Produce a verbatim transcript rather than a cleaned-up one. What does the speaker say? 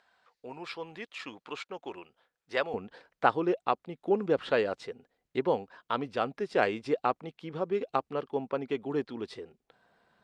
অনুসন্ধিৎসু প্রশ্ন করুন, যেমন, তাহলে আপনি কোন ব্যবসায় আছেন, এবং আমি জানতে চাই যে আপনি কিভাবে আপনার কোম্পানিকে গড়ে তুলেছেন।